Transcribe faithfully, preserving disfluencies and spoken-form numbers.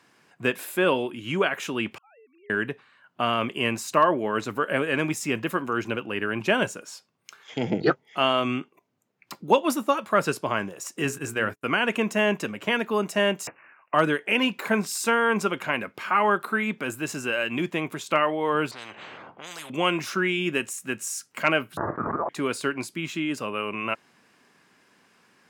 that, Phil, you actually pioneered um, in Star Wars, and then we see a different version of it later in Genesis. Yep. Um, what was the thought process behind this? Is is there a thematic intent, a mechanical intent? Are there any concerns of a kind of power creep, as this is a new thing for Star Wars, and only one tree that's that's kind of to a certain species, although not...